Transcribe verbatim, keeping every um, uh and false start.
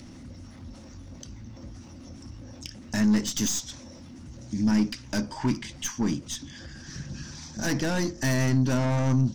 and let's just make a quick tweet. Okay, and um,